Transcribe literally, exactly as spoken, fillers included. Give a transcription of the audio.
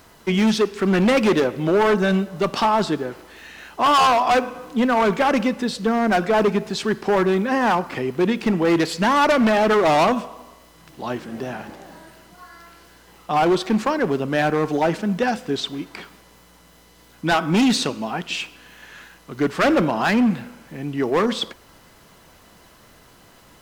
You use it from the negative more than the positive. Oh, I, you know, I've got to get this done. I've got to get this reporting. Ah, okay, but it can wait. It's not a matter of life and death. I was confronted with a matter of life and death this week. Not me so much. A good friend of mine and yours